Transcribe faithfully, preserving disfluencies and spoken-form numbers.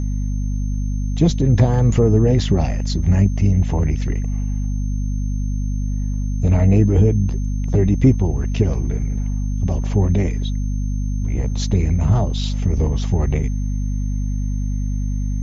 just in time for the race riots of nineteen forty-three. In our neighborhood, thirty people were killed in about four days. We had to stay in the house for those four days.